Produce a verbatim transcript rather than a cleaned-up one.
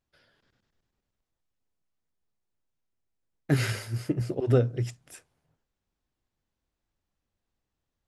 O da gitti.